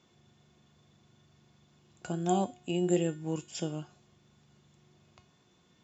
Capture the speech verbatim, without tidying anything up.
канал игоря бурцева